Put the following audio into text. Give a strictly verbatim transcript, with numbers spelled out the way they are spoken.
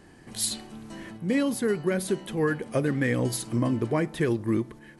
Males are aggressive toward other males among the whitetail group